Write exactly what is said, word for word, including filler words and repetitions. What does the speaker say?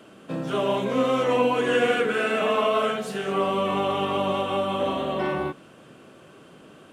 정으로 예배할지라.